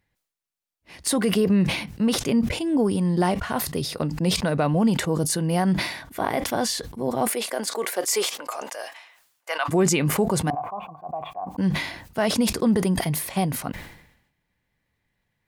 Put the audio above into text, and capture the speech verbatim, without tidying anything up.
Zugegeben, mich den Pinguinen leibhaftig und nicht nur über Monitore zu nähern, war etwas, worauf ich ganz gut verzichten konnte. Denn obwohl sie im Fokus meiner Forschungsarbeit standen, war ich nicht unbedingt ein Fan von.